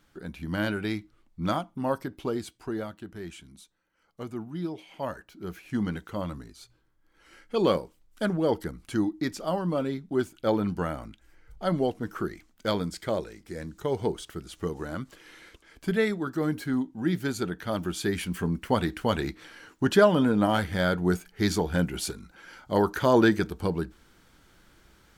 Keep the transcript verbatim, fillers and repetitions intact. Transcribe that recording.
and humanity, not marketplace preoccupations, are the real heart of human economies. Hello, and welcome to It's Our Money with Ellen Brown. I'm Walt McCree, Ellen's colleague and co-host for this program. Today we're going to revisit a conversation from twenty twenty, which Ellen and I had with Hazel Henderson, our colleague at the Public